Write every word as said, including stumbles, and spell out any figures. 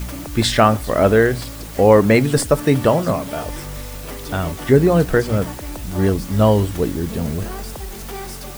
be strong for others, or maybe the stuff they don't know about. Um, you're the only person that real knows what you're dealing with.